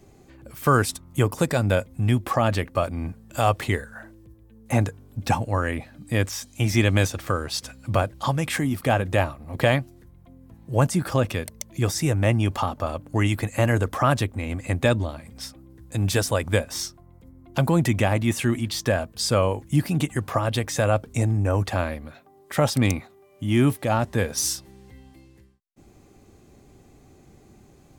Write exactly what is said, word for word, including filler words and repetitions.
First, you'll click on the New Project button up here. And don't worry, it's easy to miss at first, but I'll make sure you've got it down, okay? Once you click it, you'll see a menu pop up where you can enter the project name and deadlines, and just like this. I'm going to guide you through each step so you can get your project set up in no time. Trust me, you've got this.